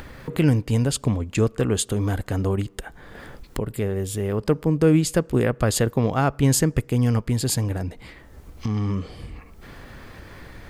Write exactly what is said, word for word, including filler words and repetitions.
Quiero que lo entiendas como yo te lo estoy marcando ahorita, porque desde otro punto de vista pudiera parecer como, ah, piensa en pequeño, no pienses en grande. Mm.